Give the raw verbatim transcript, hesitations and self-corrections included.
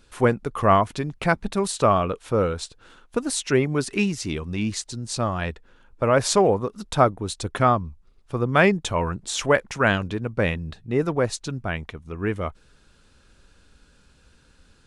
went the craft in capital style at first, for the stream was easy on the eastern side, but I saw that the tug was to come, for the main torrent swept round in a bend near the western bank of the river.